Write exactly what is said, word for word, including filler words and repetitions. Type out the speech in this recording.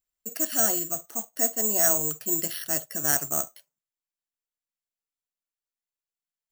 Sicrhau fod popeth yn iawn cyn dechrau'r cyfarfod.